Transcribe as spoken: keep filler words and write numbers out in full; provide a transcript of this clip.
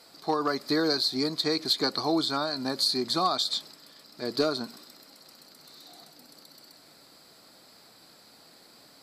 port right there. That's the intake. It's got the hose on it, and that's the exhaust. That doesn't.